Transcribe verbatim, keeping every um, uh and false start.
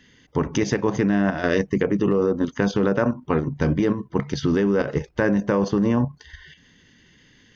¿Por qué se acogen a, a este capítulo en el caso de la T A M? Por, también porque su deuda está en Estados Unidos.